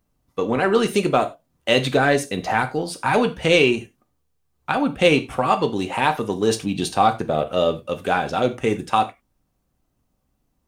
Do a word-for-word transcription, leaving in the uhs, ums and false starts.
But when I really think about edge guys and tackles, I would pay, I would pay probably half of the list we just talked about of, of guys. I would pay the top